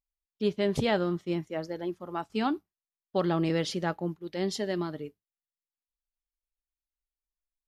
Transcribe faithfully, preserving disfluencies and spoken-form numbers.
Licenciado en Ciencias de la Información por la Universidad Complutense de Madrid.